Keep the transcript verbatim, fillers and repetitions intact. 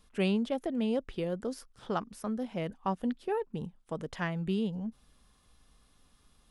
Strange as it may appear, those clumps on the head often cured me for the time being.